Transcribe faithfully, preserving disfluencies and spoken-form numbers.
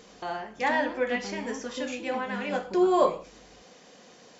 Uh, yeah, the production, the social media one, I only got two.